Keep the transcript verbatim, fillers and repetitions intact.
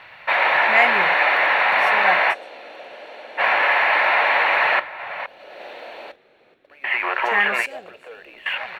Menu. Select. Channel seven.